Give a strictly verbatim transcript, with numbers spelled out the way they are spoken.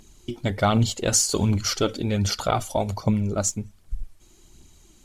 Gegner gar nicht erst so ungestört in den Strafraum kommen lassen.